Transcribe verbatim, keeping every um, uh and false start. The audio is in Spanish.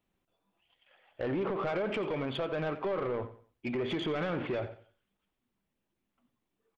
El viejo jarocho comenzó a tener corro, y creció su ganancia.